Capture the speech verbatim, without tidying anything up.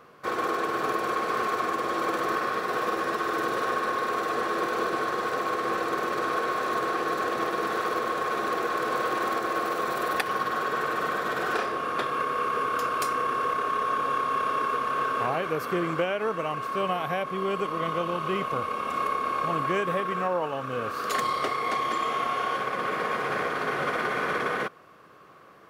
That's getting better, but I'm still not happy with it. We're going to go a little deeper. I want a good heavy knurl on this.